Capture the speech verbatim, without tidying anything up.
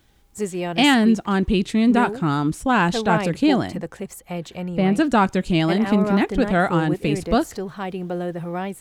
Ziziana and squeaked. On patreon.com slash Doctor Kaelin. To the cliff's edge anyway. Fans of Doctor Kaelin can connect with her on Facebook, still hiding below the horizon.